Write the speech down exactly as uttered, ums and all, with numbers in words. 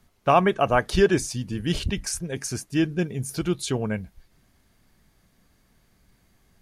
Damit attackierte sie die wichtigsten existierenden Institutionen.